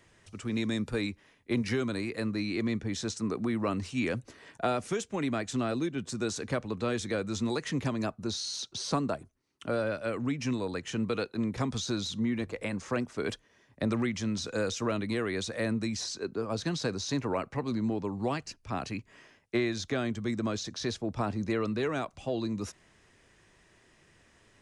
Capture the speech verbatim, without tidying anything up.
between the M M P in Germany and the M M P system that we run here. Uh, first point he makes, and I alluded to this a couple of days ago, there's an election coming up this Sunday, uh, a regional election, but it encompasses Munich and Frankfurt and the region's uh, surrounding areas. And the, uh, I was going to say the centre-right, probably more the right party, is going to be the most successful party there, and they're outpolling the